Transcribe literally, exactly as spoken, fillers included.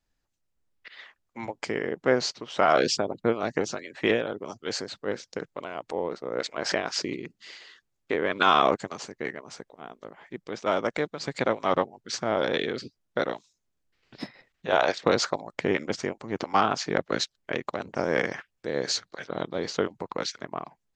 Como que, pues, tú sabes, a las personas que son infieles, algunas veces, pues, te ponen apodos, o eso, me decían así, que venado, que no sé qué, que no sé cuándo. Y pues, la verdad que pensé que era una broma pesada de ellos, pero ya después como que investigué un poquito más y ya, pues, me di cuenta de, de eso. Pues, la verdad, yo estoy un poco desanimado.